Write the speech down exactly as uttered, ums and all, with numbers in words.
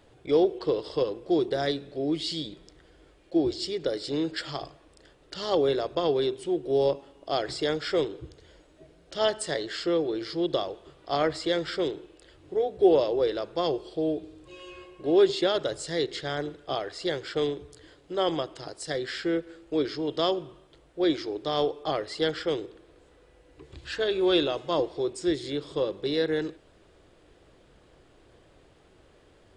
游客和古代古迹古迹的警察，他为了保卫祖国而献身，他才是为主道而献身。如果为了保护国家的财产而献身，那么他才是为主道为主道而献身。谁为了保护自己和别人